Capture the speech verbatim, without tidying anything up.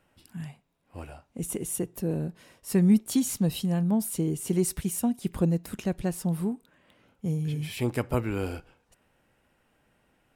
Ouais. Voilà. Et c'est, cette, euh, ce mutisme, finalement, c'est, c'est l'Esprit Saint qui prenait toute la place en vous. Et... Je, je suis incapable... Euh,